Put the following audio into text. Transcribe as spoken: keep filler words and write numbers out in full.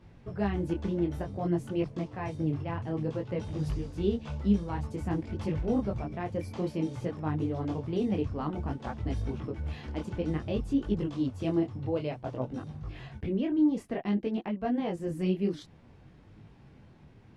В Уганде принят закон о смертной казни для эл гэ бэ тэ плюс людей, и власти Санкт-Петербурга потратят сто семьдесят два миллиона рублей на рекламу контрактной службы. А теперь на эти и другие темы более подробно. Премьер-министр Энтони Альбанезе заявил, что